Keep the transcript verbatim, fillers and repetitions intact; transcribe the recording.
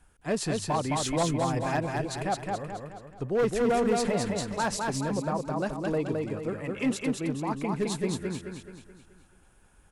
As his, As his body, body swung wide at his captor, the boy threw out his hands, clasping them about the left leg of the other, and instantly locking his fingers.